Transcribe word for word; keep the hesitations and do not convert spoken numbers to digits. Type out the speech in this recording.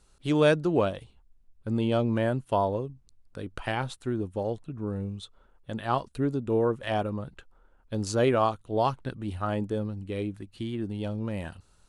He led the way, and the young man followed. They passed through the vaulted rooms and out through the door of adamant, and Zadok locked it behind them and gave the key to the young man.